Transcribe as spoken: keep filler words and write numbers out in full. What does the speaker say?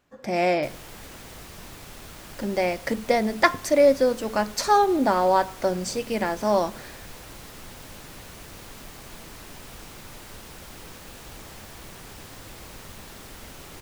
돼. 근데 그때는 딱 트레저조가 처음 나왔던 시기라서